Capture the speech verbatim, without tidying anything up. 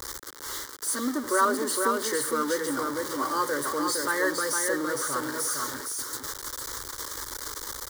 Some of the browser's features were original, while others were inspired by similar products.